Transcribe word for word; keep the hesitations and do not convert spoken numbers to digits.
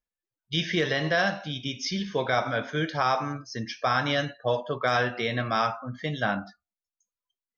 Die vier Länder, die die Zielvorgaben erfüllt haben, sind Spanien, Portugal, Dänemark und Finnland.